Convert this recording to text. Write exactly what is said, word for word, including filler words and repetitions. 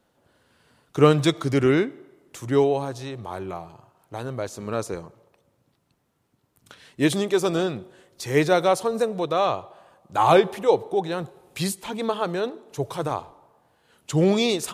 그런즉 그들을 두려워하지 말라라는 말씀을 하세요. 예수님께서는 제자가 선생보다 나을 필요 없고 그냥 비슷하기만 하면 족하다. 종이